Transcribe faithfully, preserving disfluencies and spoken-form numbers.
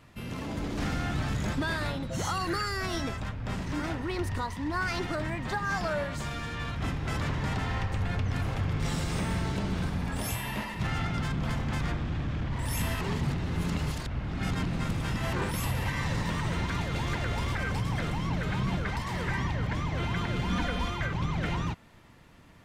Mine! All mine! My rims cost nine hundred dollars!